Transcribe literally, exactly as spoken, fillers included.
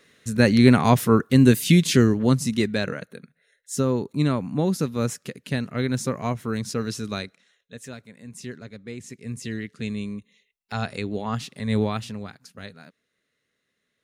that you're going to offer in the future once you get better at them. So, you know, most of us can, can are going to start offering services like, let's say like an interior, like a basic interior cleaning, uh, a wash and a wash and wax, right? Like,